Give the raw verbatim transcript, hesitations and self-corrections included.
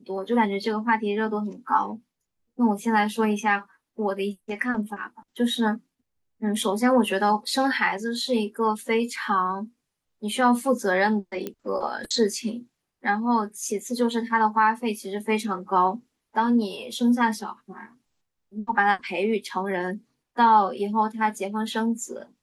多，就感觉这个话题热度很高。那我先来说一下我的一些看法吧，就是嗯，首先我觉得生孩子是一个非常你需要负责任的一个事情，然后其次就是它的花费其实非常高。当你生下小孩，然后把他培育成人，到以后他结婚生子，